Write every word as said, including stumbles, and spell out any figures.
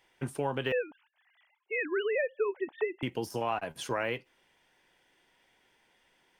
informative people's lives, right?